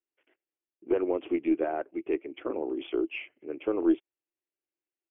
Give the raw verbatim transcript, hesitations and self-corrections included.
Then once we do that, we take internal research, and internal research